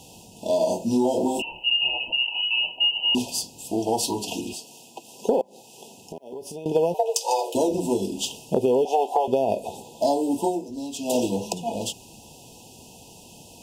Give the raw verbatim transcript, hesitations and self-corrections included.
uh, New Orleans for all sorts of things. Cool. All right, what's the name of the record? Garden of Rage. Okay, where did you record that? Uh, we recorded it in Mansion Audio.